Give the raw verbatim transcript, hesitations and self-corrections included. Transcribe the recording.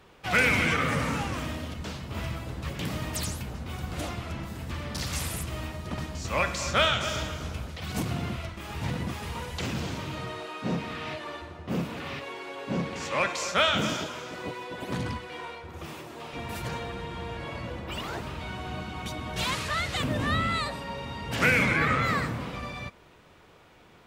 Success! Success! Failure!